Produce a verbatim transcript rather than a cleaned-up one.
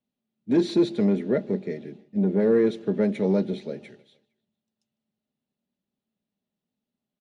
This system is replicated in the various provincial legislatures.